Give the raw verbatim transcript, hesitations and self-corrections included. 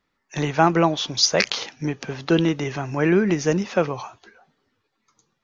Les vins blancs sont secs mais peuvent donner des vins moelleux les années favorables.